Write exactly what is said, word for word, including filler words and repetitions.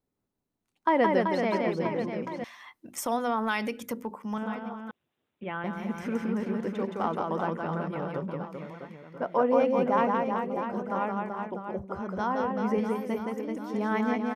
Arada bir şey. Son zamanlarda kitap okuma yani durumlarında çok fazla odaklanamıyordum. Ve oraya giderken o kadar o kadar güzel hissettim ki yani